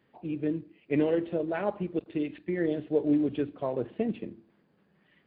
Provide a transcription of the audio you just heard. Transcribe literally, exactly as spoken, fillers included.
even in order to allow people to experience what we would just call ascension.